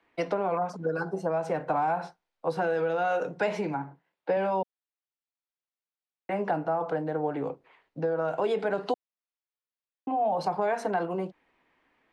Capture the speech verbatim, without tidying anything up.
que todo el balón hacia adelante se va hacia atrás. O sea, de verdad, pésima. Pero me ha encantado aprender voleibol. De verdad. Oye, pero tú, ¿cómo, o sea, juegas en algún equipo?